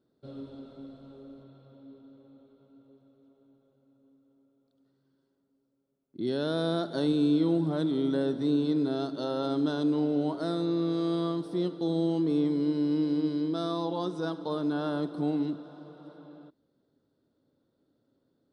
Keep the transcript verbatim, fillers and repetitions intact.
يا أيها الذين آمنوا أنفقوا مما رزقناكم